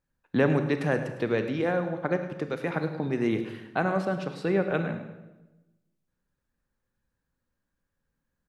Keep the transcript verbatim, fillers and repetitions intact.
لا مدتها بتبقى دقيقة، وحاجات بتبقى فيها حاجات كوميدية. أنا مثلا شخصيا أنا